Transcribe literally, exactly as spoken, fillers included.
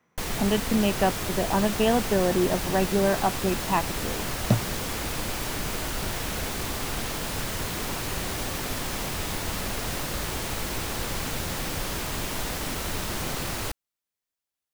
tended to make up for the unavailability of regular update packages.